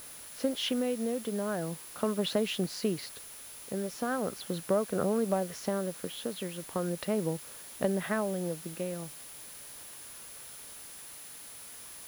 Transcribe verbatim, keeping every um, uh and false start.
Since she made no denial, conversation ceased, and the silence was broken only by the sound of her scissors upon the table and the howling of the gale.